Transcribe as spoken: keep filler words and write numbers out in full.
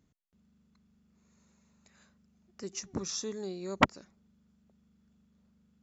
ты чепушильный епта